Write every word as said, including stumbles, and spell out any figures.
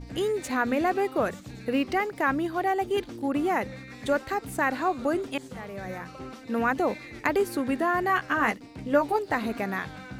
ᱤᱧ ᱡᱷᱟᱢᱮᱞᱟ ᱵᱮᱜᱚᱨ ᱨᱤᱴᱟᱨᱱ ᱠᱟᱹᱢᱤ ᱦᱚᱨᱟ ᱞᱟᱹᱜᱤᱫ ᱠᱩᱨᱤᱭᱟᱨ ᱡᱚᱛᱷᱟᱛ ᱥᱟᱨᱦᱟᱣ ᱵᱟᱹᱧ ᱮᱢ ᱫᱟᱲᱮᱣᱟᱭᱟ ᱾ ᱱᱚᱶᱟ ᱫᱚ ᱟᱹᱰᱤ ᱥᱩᱵᱤᱫᱷᱟ ᱟᱱᱟᱜ ᱟᱨ ᱞᱚᱜᱚᱱ ᱛᱟᱦᱮᱸ ᱠᱟᱱᱟ ᱾